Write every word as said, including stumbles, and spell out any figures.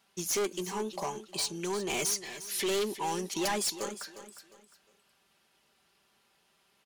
Blizzard in Hong Kong is known as Flame on the Iceberg.